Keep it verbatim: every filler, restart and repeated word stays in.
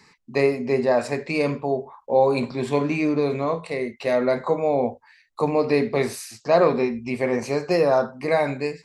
de, de ya hace tiempo, o incluso libros, ¿no? Que, que hablan como, como de, pues, claro, de diferencias de edad grandes